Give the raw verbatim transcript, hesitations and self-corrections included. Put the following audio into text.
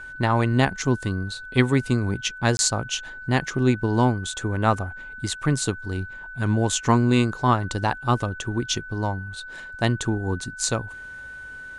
Now in natural things, everything which, as such, naturally belongs to another is principally and more strongly inclined to that other to which it belongs, than towards itself.